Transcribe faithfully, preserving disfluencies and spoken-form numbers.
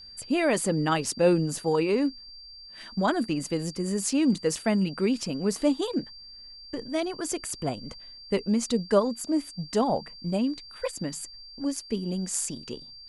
Here are some nice bones for you." One of these visitors assumed this friendly greeting was for him, but then it was explained that Mister Goldsmith's dog, named Christmas, was feeling seedy.